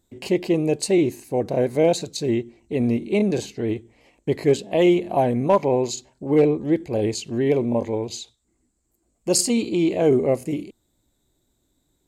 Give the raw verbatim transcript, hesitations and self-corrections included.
A kick in the teeth for diversity in the industry because A I models will replace real models. The C E O of the